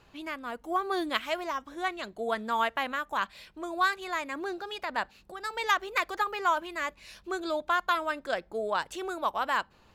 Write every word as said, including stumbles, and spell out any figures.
ไม่นานน้อยกูว่ามึงอะให้เวลาเพื่อนอย่างกูน้อยไปมากกว่ามึงว่างทีไรนะมึงก็มีแต่แบบกูต้องไปรับพี่นัทกูต้องไปรอพี่นัทมึงรู้ป่ะตอนวันเกิดกูอะที่มึงบอกว่าแบบ